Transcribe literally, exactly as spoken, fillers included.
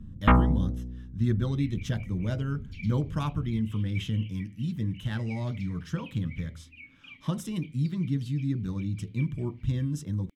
every month, the ability to check the weather, know property information, and even catalog your trail cam pics, HuntStand even gives you the ability to import pins and locations